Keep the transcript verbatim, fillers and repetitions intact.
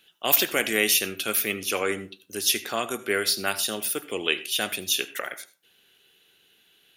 After graduation, Turpin joined the Chicago Bears National Football League championship drive.